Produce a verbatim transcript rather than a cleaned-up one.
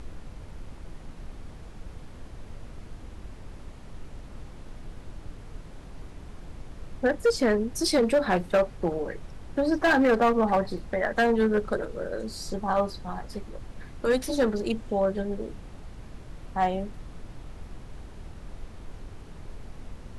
那之前之前就还比较多哎、欸，就是当然没有到过好几倍啊，但是就是可能个十趴二十趴还是有。因为之前不是一波就是还